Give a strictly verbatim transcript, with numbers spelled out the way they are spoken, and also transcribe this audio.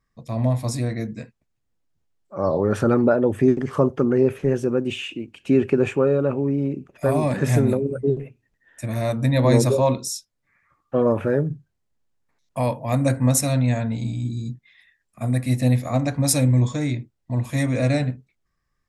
طعمها فظيع جدا. اه، ويا سلام بقى لو في الخلطة اللي هي فيها زبادي ش- كتير كده شوية، لهوي فاهم، اه تحس ان يعني هو ايه تبقى الدنيا بايظة الموضوع. خالص. اه فاهم. اه وعندك مثلا يعني، عندك ايه تاني؟ عندك مثلا الملوخية، ملوخية بالأرانب.